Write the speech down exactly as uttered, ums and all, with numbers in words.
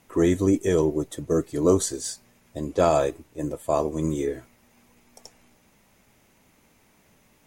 gravely ill with tuberculosis, and died in the following year.